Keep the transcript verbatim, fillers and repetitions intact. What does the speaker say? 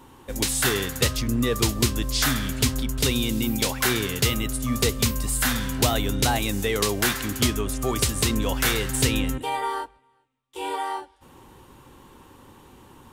It was said that you never will achieve. You keep playing in your head, and it's you that you deceive. While you're lying there awake, you hear those voices in your head saying,